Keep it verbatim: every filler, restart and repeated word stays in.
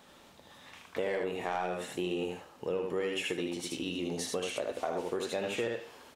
There we have the little bridge for the A T T E getting smushed by the five oh first gunship.